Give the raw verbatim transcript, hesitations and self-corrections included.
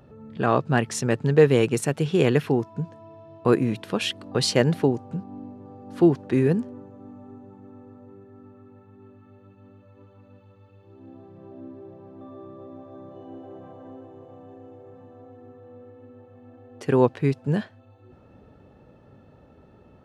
La oppmerksomheten bevege seg til hele foten, og utforsk og kjenn foten, fotbuen. Trådputene.